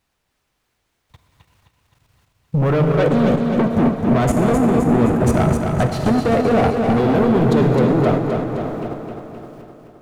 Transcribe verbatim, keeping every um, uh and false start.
Murabba'i uku masu launin ruwan ƙasa a cikin da'ira mai launin jan jarura.